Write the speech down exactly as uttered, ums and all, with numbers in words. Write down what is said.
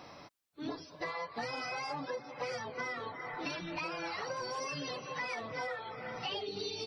مصطفى مصطفى